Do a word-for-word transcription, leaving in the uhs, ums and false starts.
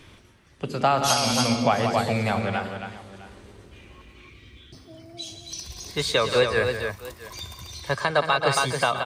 不知道他能不能拐一只公鸟回来。是小鸽子，他看到八个西少。